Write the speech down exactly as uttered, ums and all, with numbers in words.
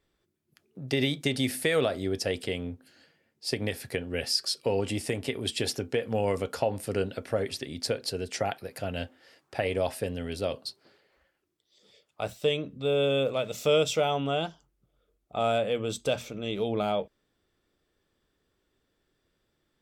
Did he? Did you feel like you were taking significant risks, or do you think it was just a bit more of a confident approach that you took to the track that kind of paid off in the results? I think the like the first round there, uh, it was definitely all out.